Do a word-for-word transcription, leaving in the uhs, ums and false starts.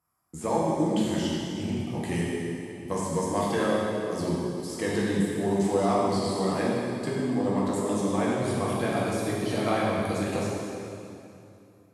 Saugen und fischen? Mhm, okay. Was was macht der? Also, scannt der die Wohnung vorher ab, musst du's vorher eintippen oder macht das alles alleine? Das macht der alles wirklich alleine. Also, ich das